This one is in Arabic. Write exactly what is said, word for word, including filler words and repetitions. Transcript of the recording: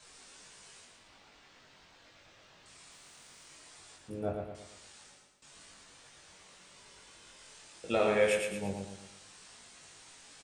لا. لا، هي عايشة في الموضوع.